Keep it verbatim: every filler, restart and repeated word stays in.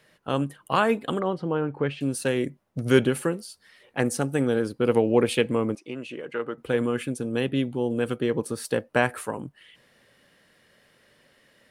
Um, I, I'm going to answer my own question and say the difference, and something that is a bit of a watershed moment in G I. Joburg Play Motions, and maybe we'll never be able to step back from,